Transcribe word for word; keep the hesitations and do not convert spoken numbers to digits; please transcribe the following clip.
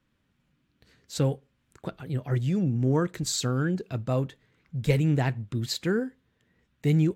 So, you know, are you more concerned about getting that booster than you